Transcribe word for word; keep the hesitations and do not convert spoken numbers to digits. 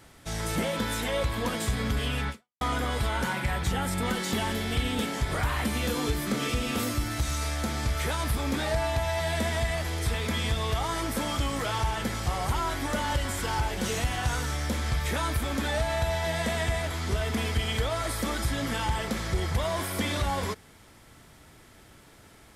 Take, take what you need, come on over, I got just what you need, right here with me. Come for me, take me along for the ride, I'll hop right inside, yeah. Come for me, let me be yours for tonight, we'll both feel alright.